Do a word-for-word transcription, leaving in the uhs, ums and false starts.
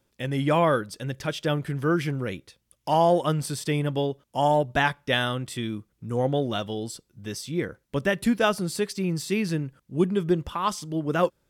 and the yards and the touchdown conversion rate. All unsustainable, all back down to normal levels this year. But that two thousand sixteen season wouldn't have been possible without